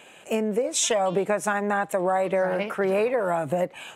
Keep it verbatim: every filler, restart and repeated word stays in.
in this show, because I'm not the writer right. or creator of it,